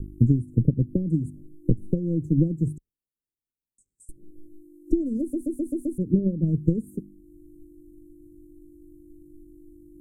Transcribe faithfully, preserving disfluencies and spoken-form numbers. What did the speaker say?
produced for public bodies that fail to register. Joining us, more about this